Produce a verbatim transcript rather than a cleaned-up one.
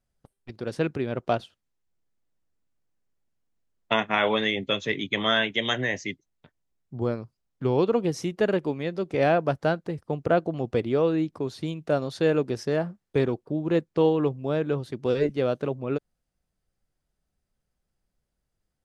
Pintura es el primer paso. Ajá, bueno, y entonces, ¿y qué más, qué más necesito? Bueno, lo otro que sí te recomiendo que hagas bastante es comprar como periódico, cinta, no sé, lo que sea, pero cubre todos los muebles o si puedes llevarte los muebles